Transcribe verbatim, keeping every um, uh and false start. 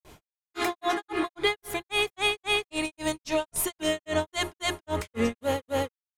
wanna move different, ain't, ain't, ain't even drunk, sipping on, sip, sip, okay, wait, wait.